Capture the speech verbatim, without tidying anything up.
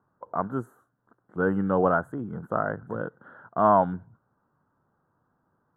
I'm just letting you know what I see. I'm sorry, but um,